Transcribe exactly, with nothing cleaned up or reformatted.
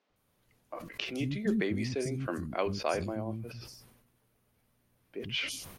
Um, can you do your babysitting from outside my office? Bitch.